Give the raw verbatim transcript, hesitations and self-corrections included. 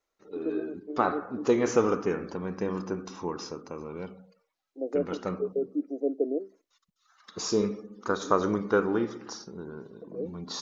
Eh, pá, tem essa vertente, também tem a vertente de força, estás a ver? Mas Tem essa bastante. é tipo levantamento, Sim, estás- fazes muito deadlift, eh, ok? muitos